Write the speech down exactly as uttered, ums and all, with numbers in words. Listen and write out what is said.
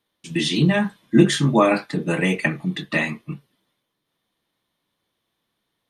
It is benzine Luxemboarg te berikken om te tanken.